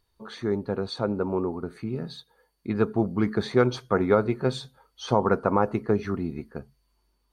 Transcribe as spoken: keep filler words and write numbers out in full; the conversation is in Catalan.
Una col·lecció interessant de monografies i de publicacions periòdiques sobre temàtica jurídica.